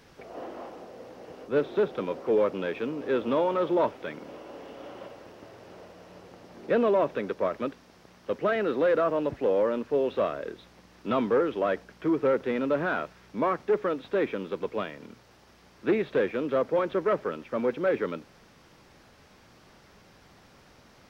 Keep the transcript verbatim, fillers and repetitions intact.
This system of coordination is known as lofting. In the lofting department, the plane is laid out on the floor in full size. Numbers like two thirteen and a half mark different stations of the plane. These stations are points of reference from which measurement